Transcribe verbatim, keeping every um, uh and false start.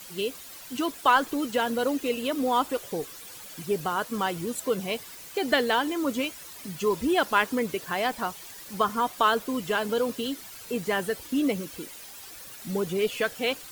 ये जो पालतू जानवरों के लिए मुआफिक हो। ये बात मायूस कुन है कि दलाल ने मुझे जो भी अपार्टमेंट दिखाया था वहां पालतू जानवरों की इजाजत ही नहीं थी। मुझे शक है